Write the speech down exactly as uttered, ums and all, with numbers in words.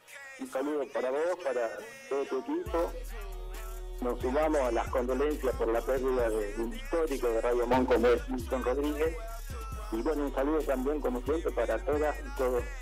Un saludo para vos, para todo tu equipo. Nos sumamos a las condolencias por la pérdida de un histórico de Radio Monk como es Milton Rodríguez. Y bueno, un saludo también, como siempre, para todas y todos